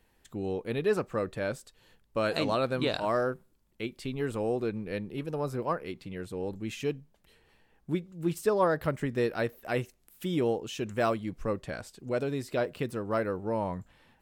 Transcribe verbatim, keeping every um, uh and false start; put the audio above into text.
school, and it is a protest, but and, a lot of them yeah. are eighteen years old, and, and even the ones who aren't eighteen years old, we should, we we still are a country that I I feel should value protest. Whether these guys, kids are right or wrong,